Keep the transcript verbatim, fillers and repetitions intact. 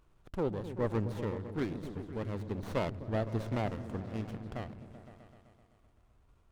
told us Reverend Sir agrees with what has been said about this matter from ancient times.